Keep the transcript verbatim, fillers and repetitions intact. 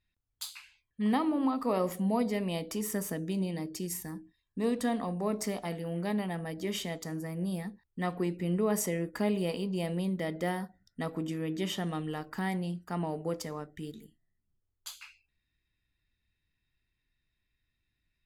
Mnamo mwaka wa elfu moja mia tisa sabini na tisa, Milton Obote aliungana na majeshi ya Tanzania na kuipindua serikali ya Idi Amin Dada na kujirejesha mamlakani kama Obote wa pili.